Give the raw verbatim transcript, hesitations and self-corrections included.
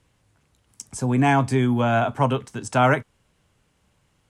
So we now do uh, a product that's direct